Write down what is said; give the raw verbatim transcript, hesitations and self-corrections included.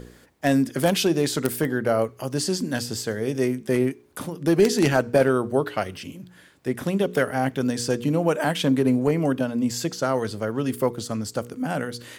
And eventually they sort of figured out, oh, this isn't necessary. They, they, they basically had better work hygiene. They cleaned up their act and they said, you know what, actually I'm getting way more done in these six hours if I really focus on the stuff that matters.